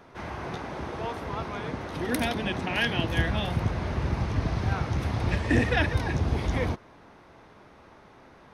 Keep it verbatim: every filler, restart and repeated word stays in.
We're having a time out there, huh? Yeah.